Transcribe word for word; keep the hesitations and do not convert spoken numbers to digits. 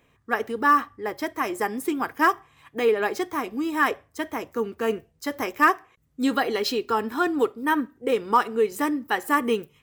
Loại thứ ba là chất thải rắn sinh hoạt khác. Đây là loại chất thải nguy hại, chất thải cồng kềnh, chất thải khác. Như vậy là chỉ còn hơn một năm để mọi người dân và gia đình